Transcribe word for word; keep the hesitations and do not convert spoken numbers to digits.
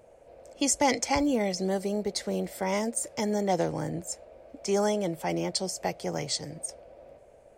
He spent ten years moving between France and the Netherlands, dealing in financial speculations.